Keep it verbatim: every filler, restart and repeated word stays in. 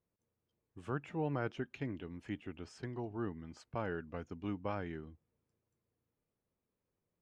Virtual Magic Kingdom featured a single room inspired by the Blue Bayou.